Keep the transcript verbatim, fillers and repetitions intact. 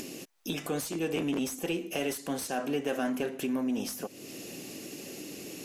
Il Consiglio dei Ministri è responsabile davanti al Primo Ministro.